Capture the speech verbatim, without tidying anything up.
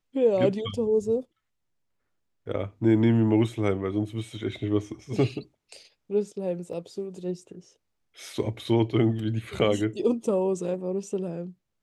Ja, die Gibt's. Unterhose. Ja, nee, nehmen wir mal Rüsselheim, weil sonst wüsste ich echt nicht, was das ist. Rüsselheim ist absolut richtig. Das ist so absurd irgendwie die Die, Frage. die Unterhose einfach Rüsselheim.